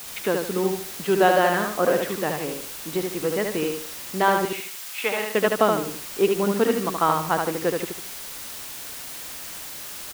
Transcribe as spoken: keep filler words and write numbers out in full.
اس کا اسلوب جداگانہ اور اچھوتا ہے، جس کی وجہ سے نازش شہر کڈپہ میں ایک منفرد مقام حاصل کر چکی